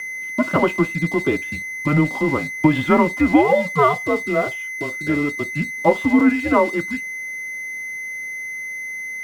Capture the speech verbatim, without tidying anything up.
Pode ficar mais parecido com a Pepsi, mas não correu bem. Pois tiveram que voltar para trás, com a senhora da Patite, ao sabor original. É por isso